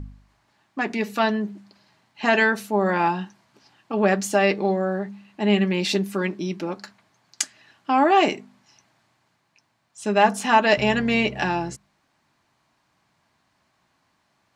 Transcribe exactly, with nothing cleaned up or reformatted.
Might be a fun header for a, a website or an animation for an ebook. All right, so that's how to animate a